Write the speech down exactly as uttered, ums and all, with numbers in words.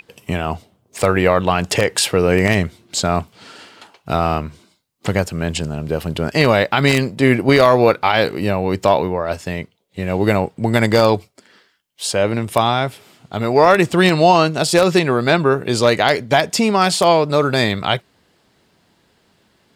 you know, thirty-yard line ticks for the game. So, um, forgot to mention that I'm definitely doing it. Anyway, I mean, dude, we are what I, you know, what we thought we were, I think. You know, we're going to we're gonna go seven and five. I mean, we're already three and one. That's the other thing to remember is, like, I that team I saw, Notre Dame, I